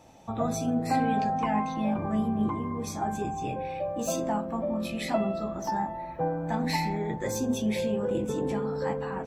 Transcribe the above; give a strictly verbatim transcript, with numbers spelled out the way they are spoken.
多星之月的第二天，我和一名义乌小姐姐一起到帮工区上门做核酸，当时的心情是有点紧张和害怕的。